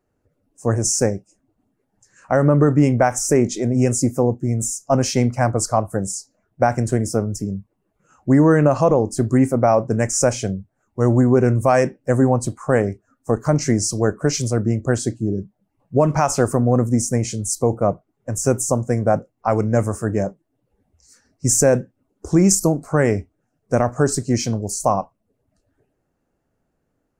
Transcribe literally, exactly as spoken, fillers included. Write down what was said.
for His sake. I remember being backstage in E N C Philippines Unashamed Campus Conference back in twenty seventeen. We were in a huddle to brief about the next session, where we would invite everyone to pray for countries where Christians are being persecuted. One pastor from one of these nations spoke up and said something that I would never forget. He said, "Please don't pray that our persecution will stop.